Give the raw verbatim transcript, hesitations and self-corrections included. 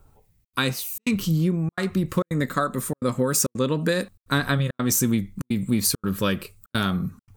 I think you might be putting the cart before the horse a little bit. I, I mean, obviously, we, we we've sort of like um,